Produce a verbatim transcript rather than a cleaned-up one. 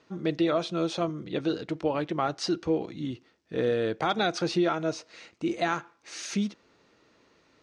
Men det er også noget, som jeg ved, at du bruger rigtig meget tid på i øh, partnerregi, Anders. Det er feedback.